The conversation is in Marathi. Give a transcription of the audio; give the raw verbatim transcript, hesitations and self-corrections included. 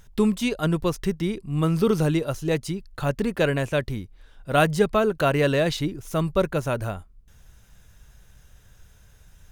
तुमची अनुपस्थिती मंजूर झाली असल्याची खात्री करण्यासाठी राज्यपाल कार्यालयाशी संपर्क साधा.